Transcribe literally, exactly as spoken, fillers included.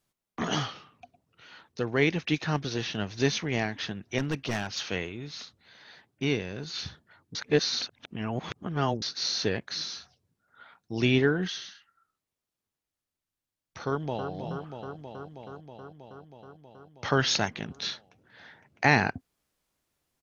the rate of decomposition of this reaction in the gas phase is this, you know, now six liters per mole per second at